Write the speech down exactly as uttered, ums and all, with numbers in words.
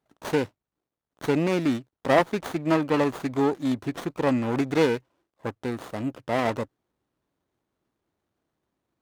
ಛೇ, ಚೆನ್ನೈಲಿ ಟ್ರಾಫಿಕ್ ಸಿಗ್ನಲ್ಗಳಲ್ಲಿ ಸಿಗೋ ಈ ಭಿಕ್ಷುಕರನ್ನ ನೋಡಿದ್ರೆ ಹೊಟ್ಟೆ ಸಂಕಟ ಆಗತ್ತೆ.